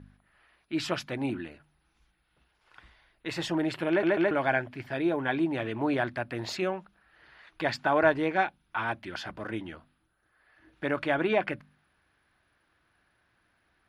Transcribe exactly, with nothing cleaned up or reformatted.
y sostenible. Ese suministro eléctrico lo garantizaría una línea de muy alta tensión que hasta ahora llega a Atios, a Porriño, pero que habría que